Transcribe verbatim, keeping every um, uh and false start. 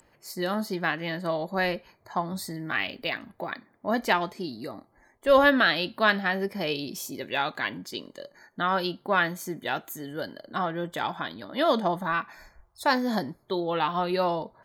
使用洗发精的时候，我会同时买两罐，我会交替用，就我会买一罐它是可以洗的比较干净的，然后一罐是比较滋润的，然后我就交换用，因为我头发算是很多，然后又